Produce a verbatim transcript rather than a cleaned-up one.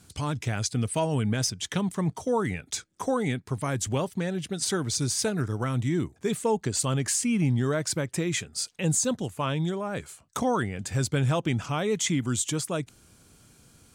Podcast and the following message come from Corient. Corient provides wealth management services centered around you. They focus on exceeding your expectations and simplifying your life. Corient has been helping high achievers just like